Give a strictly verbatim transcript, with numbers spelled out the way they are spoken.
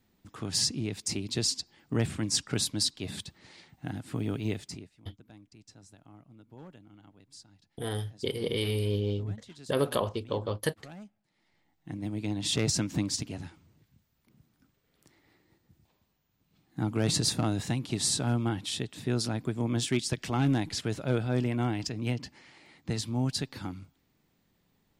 Of course, E F T, just reference Christmas gift uh, for your E F T. If you want the bank details, they are on the board and on our website. À, vậy đối với cậu thì cậu cậu thích. And then we're going to share some things together. Our gracious Father, thank you so much. It feels like we've almost reached the climax with O Holy Night, and yet there's more to come.